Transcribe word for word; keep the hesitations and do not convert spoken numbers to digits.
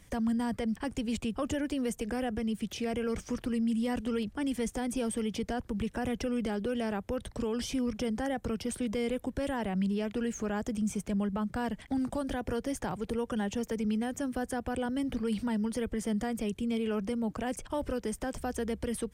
amânate. Activiștii au cerut investigarea beneficiarilor furtului miliardului. Manifestanții au solicitat publicarea celui de-al doilea raport Kroll și urgentarea procesului de recuperare a miliardului furat din sistemul bancar. Un contraprotest a avut loc în această dimineață în fața Parlamentului. Mai mulți reprezentanți ai tinerilor democrați au protestat față de presupun